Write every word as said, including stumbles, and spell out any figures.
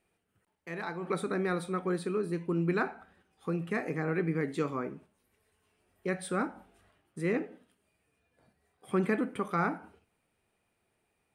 এৰে আগৰ ক্লাছত আমি আলোচনা কৰিছিলোঁ যে কোনবিলাক সংখ্যা এঘাৰৰে বিভাজ্য হয় ইয়াত চোৱা যে সংখ্যাটোত থকা